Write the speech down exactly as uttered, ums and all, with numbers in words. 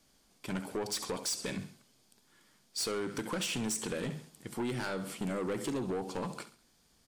can a quartz clock spin? So the question is today, if we have, you know, a regular wall clock